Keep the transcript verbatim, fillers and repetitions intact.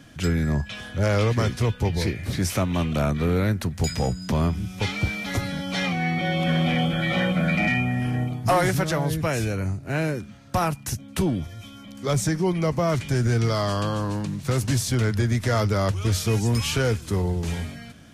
No. Eh, ormai sì, è troppo pop. Sì, ci sta mandando, veramente un po' pop, eh. Un po' pop. Allora che facciamo, Spider? Eh, part due. La seconda parte della um, trasmissione è dedicata a questo concerto